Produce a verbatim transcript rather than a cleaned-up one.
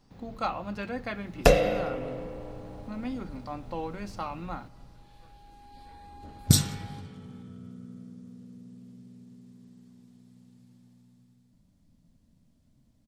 กูกะว่ามันจะได้กลายเป็นผีเสื้อมันไม่อยู่ถึงตอนโตด้วยซ้ำอ่ะ